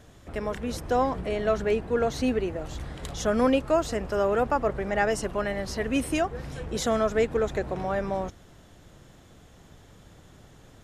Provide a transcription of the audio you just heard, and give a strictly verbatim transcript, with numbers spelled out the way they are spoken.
Que hemos visto en los vehículos híbridos. Son únicos en toda Europa, por primera vez se ponen en servicio y son unos vehículos que, como hemos